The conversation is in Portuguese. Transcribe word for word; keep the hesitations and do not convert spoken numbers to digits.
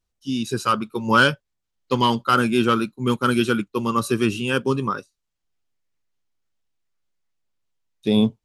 que você sabe como é, tomar um caranguejo ali, comer um caranguejo ali tomando uma cervejinha é bom demais. Sim.